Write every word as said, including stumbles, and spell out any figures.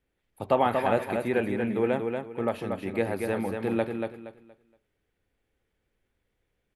فطبعا حالات كتيره اليومين دول كله عشان بيجهز زي ما قلت لك